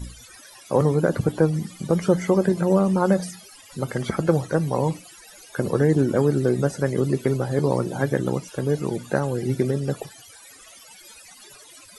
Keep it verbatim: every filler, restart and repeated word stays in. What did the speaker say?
أول ما بدأت كنت بنشر شغلي اللي هو مع نفسي، ما كانش حد مهتم. اه كان قليل الأول اللي مثلا يقول لي كلمة حلوة ولا حاجة، اللي هو استمر وبتاع ويجي منك.